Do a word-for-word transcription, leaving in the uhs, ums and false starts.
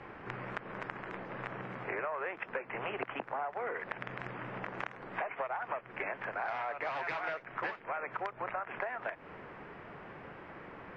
You know, they're expecting me to keep my word. That's what I'm up against, and I, uh, I don't know why the court, why the court wouldn't understand that.